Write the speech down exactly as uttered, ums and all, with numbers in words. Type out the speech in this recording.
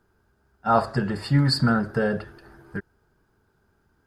After the fuse melted,